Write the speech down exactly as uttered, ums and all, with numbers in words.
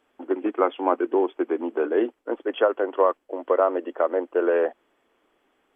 gândit la suma de două sute de mii de lei, în special pentru a cumpăra medicamentele